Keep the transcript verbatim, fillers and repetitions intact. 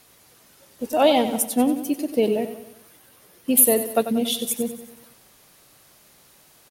"But I am a strong teetotaler," he said pugnaciously.